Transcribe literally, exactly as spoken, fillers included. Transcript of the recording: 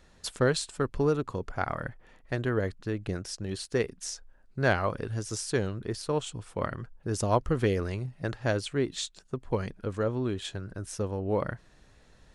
First for political power and directed against new states. Now it has assumed a social form. It is all-prevailing and has reached the point of revolution and civil war.